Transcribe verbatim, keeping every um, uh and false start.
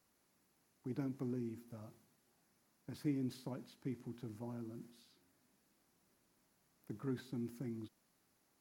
We don't believe that as he incites people to violence, the gruesome things